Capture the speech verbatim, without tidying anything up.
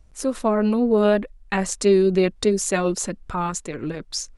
So far no word as to their two selves had passed their lips.